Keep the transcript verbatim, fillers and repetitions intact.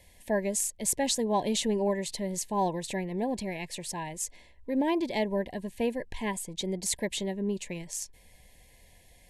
Fergus, especially while issuing orders to his followers during the military exercise, reminded Edward of a favorite passage in the description of Emetrius.